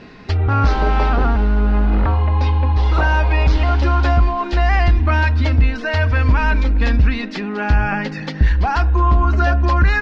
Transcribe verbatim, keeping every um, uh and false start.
Loving you to the moon and back, you deserve a man who can treat you right.